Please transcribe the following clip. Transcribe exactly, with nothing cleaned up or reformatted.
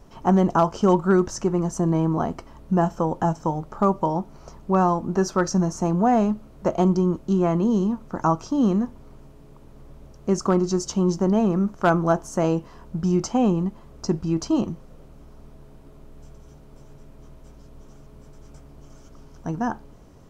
And then alkyl groups giving us a name like methyl, ethyl, propyl. Well, this works in the same way. The ending ene for alkene is going to just change the name from, let's say, butane to butene. Like that.